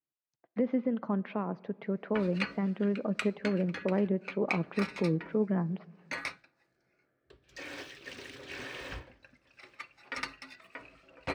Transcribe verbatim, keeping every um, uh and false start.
This is in contrast to tutoring centers or tutoring provided through after-school programs.